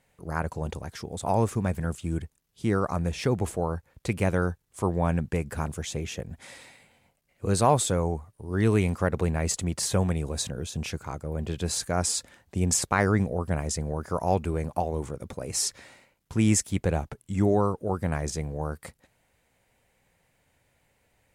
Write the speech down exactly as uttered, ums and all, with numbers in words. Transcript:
radical intellectuals, all of whom I've interviewed here on this show before, together for one big conversation. It was also really incredibly nice to meet so many listeners in Chicago and to discuss the inspiring organizing work you're all doing all over the place. Please keep it up, your organizing work.